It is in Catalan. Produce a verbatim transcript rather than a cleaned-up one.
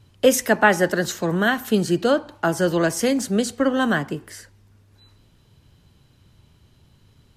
És capaç de transformar fins i tot els adolescents més problemàtics.